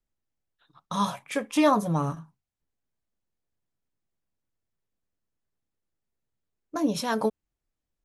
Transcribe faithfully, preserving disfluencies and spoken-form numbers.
啊，这这样子吗？那你现在工